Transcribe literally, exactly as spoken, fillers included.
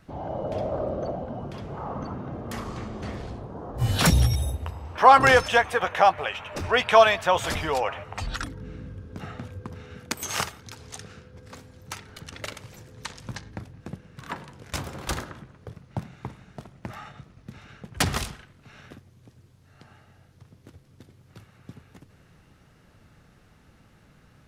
Primary objective accomplished. Recon intel secured.